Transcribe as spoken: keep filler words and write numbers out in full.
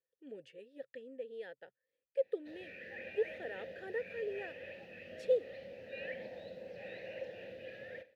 مجھے یقین نہیں آتا کہ تم نے وہ خراب کھانا کھا لیا۔ چھی!